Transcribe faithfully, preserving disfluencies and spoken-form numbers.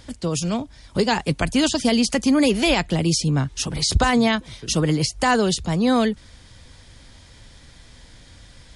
¿no? Oiga, el Partido Socialista tiene una idea clarísima sobre España, sobre el Estado español.